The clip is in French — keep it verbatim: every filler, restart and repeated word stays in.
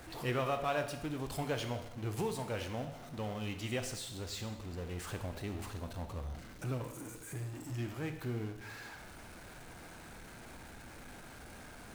Et bien on va parler un petit peu de votre engagement, de vos engagements dans les diverses associations que vous avez fréquentées ou fréquentez encore. Alors, il est vrai que